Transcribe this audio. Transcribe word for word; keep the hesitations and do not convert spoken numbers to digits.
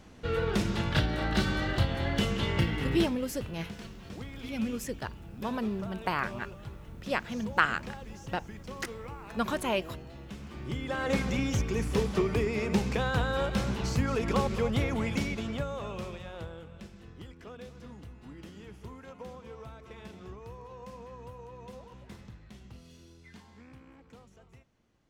พี่ยังไม่รู้สึกไงพี่ยังไม่รู้สึกอะว่ามันมันต่างอะพี่อยากให้มันต่างอะแบบน้องเข้าใจ